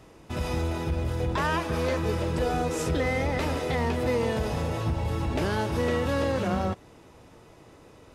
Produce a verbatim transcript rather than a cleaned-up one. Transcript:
I hear the door slam and feel nothing at all.